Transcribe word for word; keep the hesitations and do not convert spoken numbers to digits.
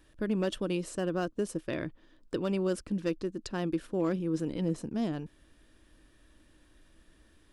pretty much what he said about this affair, that when he was convicted the time before, he was an innocent man.